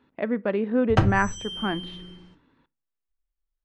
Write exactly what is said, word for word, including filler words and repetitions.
Everybody hooted Master Punch.